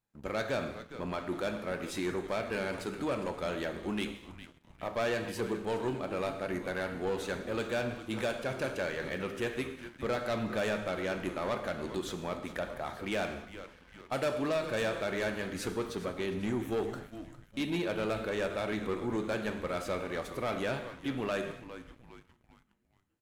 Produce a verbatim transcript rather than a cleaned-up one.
Beragam, memadukan tradisi Eropa dengan sentuhan lokal yang unik. Apa yang disebut ballroom adalah tari-tarian waltz yang elegan hingga cha-cha-cha yang energetik. Beragam gaya tarian ditawarkan untuk semua tingkat keahlian. Ada pula gaya tarian yang disebut sebagai New Vogue. Ini adalah gaya tari berurutan yang berasal dari Australia, dimulai